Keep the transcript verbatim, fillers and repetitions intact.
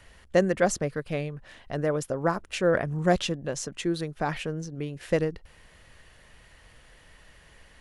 Then the dressmaker came, and there was the rapture and wretchedness of choosing fashions and being fitted.